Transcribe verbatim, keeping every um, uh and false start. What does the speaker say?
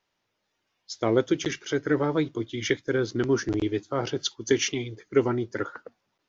Stále totiž přetrvávají potíže, které znemožňují vytvářet skutečně integrovaný trh.